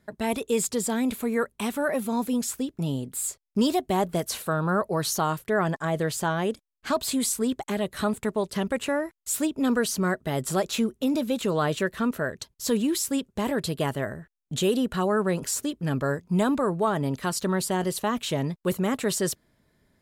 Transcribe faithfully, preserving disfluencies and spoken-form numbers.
Our bed is designed for your ever-evolving sleep needs. Need a bed that's firmer or softer on either side? Helps you sleep at a comfortable temperature? Sleep Number Smart Beds let you individualize your comfort, so you sleep better together. J D Power ranks Sleep Number number one in customer satisfaction with mattresses